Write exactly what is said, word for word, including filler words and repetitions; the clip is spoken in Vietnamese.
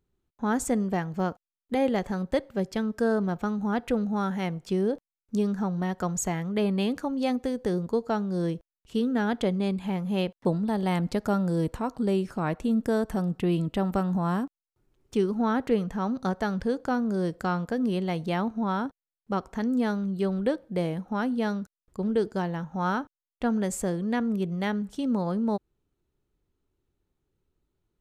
Hóa sinh vạn vật. Đây là thần tích và chân cơ mà văn hóa Trung Hoa hàm chứa, nhưng hồng ma cộng sản đè nén không gian tư tưởng của con người, khiến nó trở nên hạn hẹp, cũng là làm cho con người thoát ly khỏi thiên cơ thần truyền trong văn hóa. Chữ hóa truyền thống ở tầng thứ con người còn có nghĩa là giáo hóa. Bậc thánh nhân dùng đức để hóa dân, cũng được gọi là hóa. Trong lịch sử năm nghìn năm, khi mỗi một